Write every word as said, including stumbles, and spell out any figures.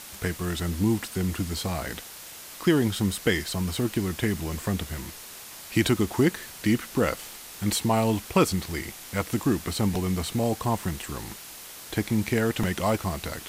papers and moved them to the side, clearing some space on the circular table in front of him. He took a quick, deep breath and smiled pleasantly at the group assembled in the small conference room, taking care to make eye contact